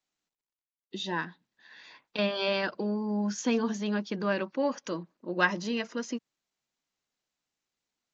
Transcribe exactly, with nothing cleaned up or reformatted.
Já. Eh, o senhorzinho aqui do aeroporto, o guardinha, falou assim